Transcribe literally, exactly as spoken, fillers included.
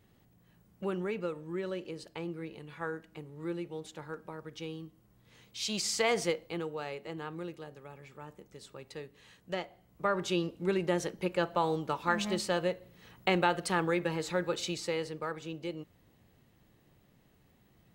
When Reba really is angry and hurt and really wants to hurt Barbara Jean, she says it in a way, and I'm really glad the writers write it this way too, that Barbara Jean really doesn't pick up on the harshness mm-hmm. of it, and by the time Reba has heard what she says and Barbara Jean didn't,